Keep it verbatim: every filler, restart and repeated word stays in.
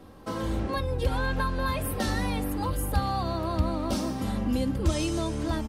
มันย้อนน้ำไหลสายสมอสอเมียนทำไมมองกลับ